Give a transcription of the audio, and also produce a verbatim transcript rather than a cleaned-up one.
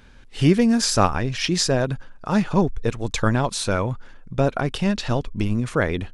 Heaving a sigh, she said, "I hope it will turn out so, but I can't help being afraid."